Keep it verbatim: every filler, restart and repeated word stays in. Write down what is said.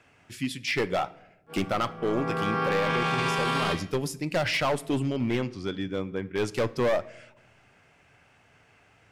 difícil de chegar. Quem está na ponta, quem entrega é quem recebe mais. Então você tem que achar os teus momentos ali dentro da empresa, que é a tua...